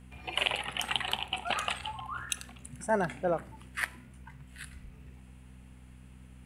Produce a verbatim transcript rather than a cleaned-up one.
Sana, belok.